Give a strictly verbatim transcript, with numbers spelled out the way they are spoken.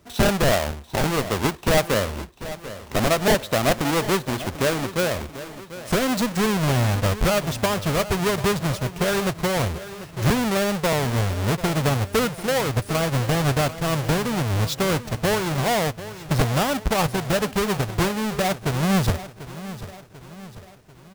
Sandell, owner of the Root Cafe. Coming up next on Up in Your Business with Gary McCoy. Friends of Dreamland are proud to sponsor Up in Your Business with Gary McCoy. Dreamland Ballroom, located on the third floor of the flag and banner dot com building in the historic Taborian Hall, is a non-profit dedicated to bringing back the music.